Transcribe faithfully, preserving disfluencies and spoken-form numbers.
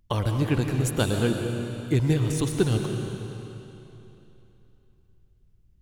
അടഞ്ഞുകിടക്കുന്ന സ്ഥലങ്ങൾ എന്നെ അസ്വസ്ഥനാക്കും.